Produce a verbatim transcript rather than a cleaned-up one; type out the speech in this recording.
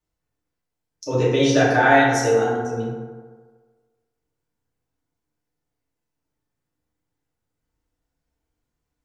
Ou depende da carne, sei lá, né, também.